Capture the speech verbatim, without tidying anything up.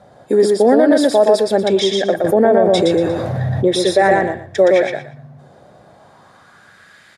He was born on his father's plantation of Buenaventura, near Savannah, Georgia.